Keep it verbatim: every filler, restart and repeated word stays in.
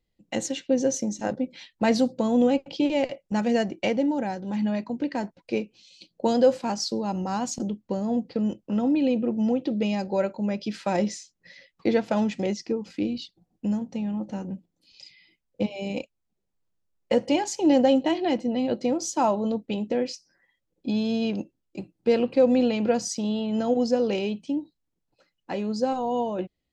Essas coisas assim, sabe? Mas o pão não é que é, na verdade, é demorado, mas não é complicado, porque quando eu faço a massa do pão, que eu n- não me lembro muito bem agora como é que faz, porque já faz uns meses que eu fiz, não tenho anotado. É, eu tenho assim, né, da internet, né? Eu tenho salvo no Pinterest e, e pelo que eu me lembro assim, não usa leite, aí usa óleo.